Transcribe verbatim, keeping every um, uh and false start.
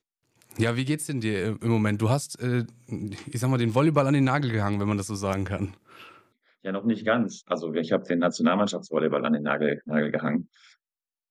Ja, wie geht's denn dir im Moment? Du hast, äh, ich sag mal, den Volleyball an den Nagel gehangen, wenn man das so sagen kann. Ja, noch nicht ganz. Also ich habe den Nationalmannschaftsvolleyball an den Nagel Nagel gehangen.